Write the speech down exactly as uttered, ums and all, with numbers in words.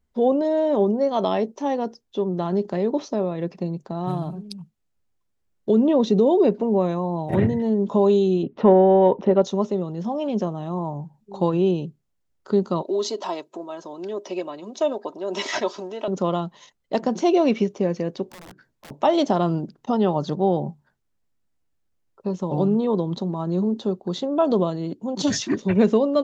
저는 언니가 나이 차이가 좀 나니까, 일곱 살과 이렇게 되니까, 음, 언니 옷이 너무 예쁜 거예요. 언니는 거의, 저, 제가 중학생이면 언니 성인이잖아요. 음, 거의. 그러니까 옷이 다 예쁘고 말해서 언니 옷 되게 많이 훔쳐입었거든요. 근데 언니랑 저랑 약간 체격이 비슷해요. 제가 조금 빨리 자란 편이어가지고. 그래서 어, 언니 옷 엄청 많이 훔쳐입고, 신발도 많이 훔쳐주고, 그래서 혼났,